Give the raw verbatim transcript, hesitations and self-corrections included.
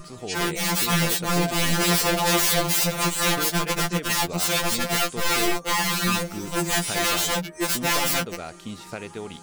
図法で指定された生物に対して、指定された生物は原則として飼育、栽培、運搬などが禁止されており、